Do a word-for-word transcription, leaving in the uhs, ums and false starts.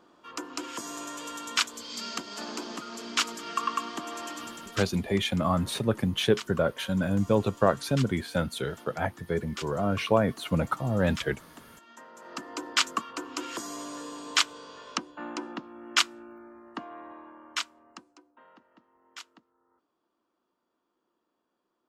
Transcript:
Presentation on silicon chip production and built a proximity sensor for activating garage lights when a car entered.